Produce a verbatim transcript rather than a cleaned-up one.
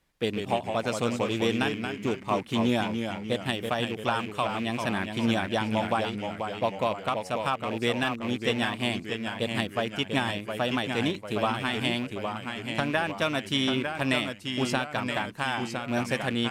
เป็นเพราะประชาชนบริเวณนั้นจุดเผาขี้เหงื่อเฮ็ดให้ไฟลุกลามเข้ามายังสนามขี้เหงื่ออย่างว่องไวประกอบกับสภาพบริเวณนั้นมีแต่หญ้าแห้งเฮ็ดให้ไฟติดง่ายไฟไหม้ตัวนี้ถือว่าร้ายแรงทางด้านเจ้าหน้าที่แผนกอุตสาหกรรมการค้าเมืองเศรษฐนี